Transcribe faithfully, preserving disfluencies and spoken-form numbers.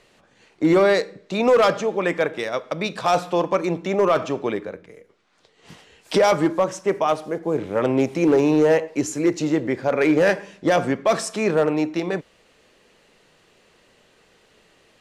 ये तीनों राज्यों को लेकर के, अभी खास तौर पर इन तीनों राज्यों को लेकर के, क्या विपक्ष के पास में कोई रणनीति नहीं है इसलिए चीजें बिखर रही हैं, या विपक्ष की रणनीति में